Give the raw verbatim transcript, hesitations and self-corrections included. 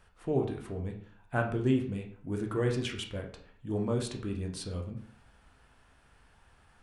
Forward it for me, and believe me, with the greatest respect, your most obedient servant,